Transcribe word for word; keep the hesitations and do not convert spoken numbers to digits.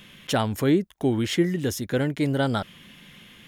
चांफईत Covishield लसीकरण केंद्रां नात.